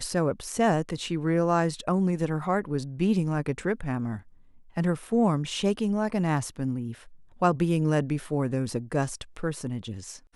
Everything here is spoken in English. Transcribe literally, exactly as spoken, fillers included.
so upset that she realized only that her heart was beating like a trip hammer, and her form shaking like an aspen leaf, while being led before those august personages.